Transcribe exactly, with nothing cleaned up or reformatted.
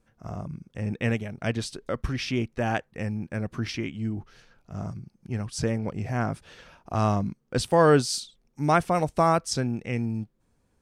Um, and, and again, I just appreciate that and, and appreciate you, um, you know, saying what you have. Um, as far as my final thoughts and, and